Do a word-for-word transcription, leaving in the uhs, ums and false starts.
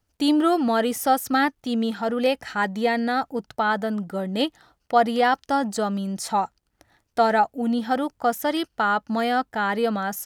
तिम्रो मरिससमा तिमीहरूले खाद्यान्न उत्पादन गर्ने पर्याप्त जमिन छ, तर उनीहरू कसरी पापमय कार्यमा